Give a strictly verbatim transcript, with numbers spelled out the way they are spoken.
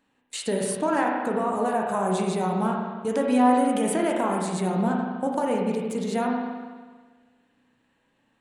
İşte spor ayakkabı alarak harcayacağıma ya da bir yerleri gezerek harcayacağıma o parayı biriktireceğim.